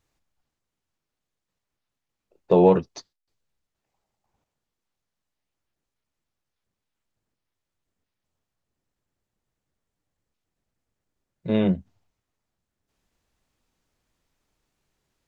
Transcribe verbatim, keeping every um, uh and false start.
طورت. امم.